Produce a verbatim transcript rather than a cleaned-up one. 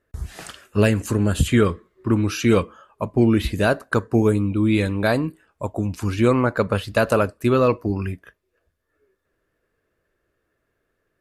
La informació, promoció o publicitat que puga induir a engany o confusió en la capacitat electiva del públic.